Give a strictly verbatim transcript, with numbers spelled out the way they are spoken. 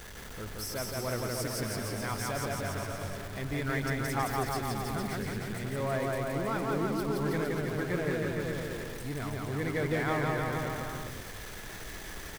or seven, whatever, six and oh, now seven, and being ranked in the top fifteen in the country, and you're like, we might lose, but we're gonna, we're gonna, you know, we're gonna go down.